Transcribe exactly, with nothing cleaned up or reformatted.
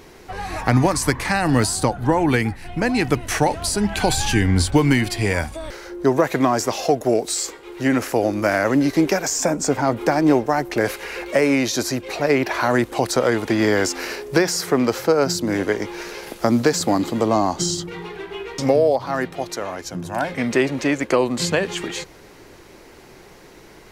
And once the cameras stopped rolling, many of the props and costumes were moved here. You'll recognise the Hogwarts uniform there, and you can get a sense of how Daniel Radcliffe aged as he played Harry Potter over the years. This from the first movie, and this one from the last. More Harry Potter items, right? Indeed, indeed, the golden snitch, which